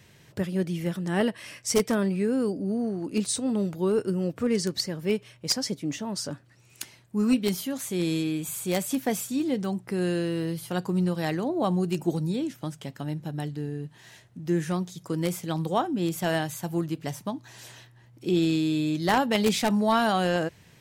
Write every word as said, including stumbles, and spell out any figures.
Période hivernale, c'est un lieu où ils sont nombreux, où on peut les observer, et ça c'est une chance. Oui, oui, bien sûr, c'est c'est assez facile. Donc euh, sur la commune d'Orée-Allons, au hameau des Gourniers, je pense qu'il y a quand même pas mal de de gens qui connaissent l'endroit, mais ça ça vaut le déplacement. Et là, ben les chamois, euh,